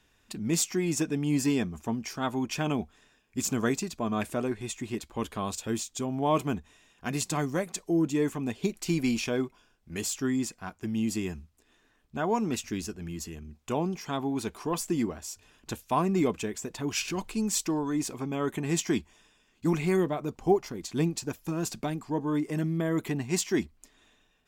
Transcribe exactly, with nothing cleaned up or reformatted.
Mysteries at the Museum from Travel Channel. It's narrated by my fellow History Hit podcast host Dom Wildman and is direct audio from the hit T V show Mysteries at the Museum. Now on Mysteries at the Museum, Don travels across the U S to find the objects that tell shocking stories of American history. You'll hear about the portrait linked to the first bank robbery in American history.